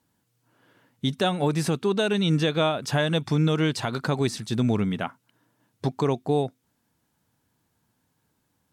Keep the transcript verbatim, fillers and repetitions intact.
이 땅 어디서 또 다른 인재가 자연의 분노를 자극하고 있을지도 모릅니다. 부끄럽고